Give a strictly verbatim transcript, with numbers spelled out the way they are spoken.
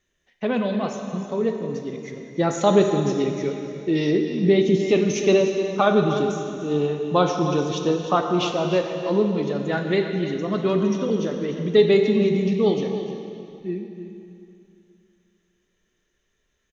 Hemen olmaz. Bunu kabul etmemiz gerekiyor. Yani sabretmemiz gerekiyor. Ee, belki iki kere, üç kere kaybedeceğiz. Ee, başvuracağız işte. Farklı işlerde alınmayacağız. Yani red diyeceğiz ama dördüncüde olacak belki. Bir de belki bu yedincide olacak. Ee,